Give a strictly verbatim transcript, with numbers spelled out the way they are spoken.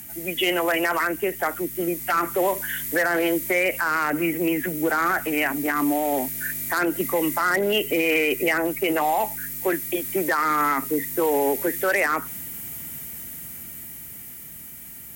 di Genova in avanti è stato utilizzato veramente a dismisura e abbiamo tanti compagni e, e anche no colpiti da questo, questo reato.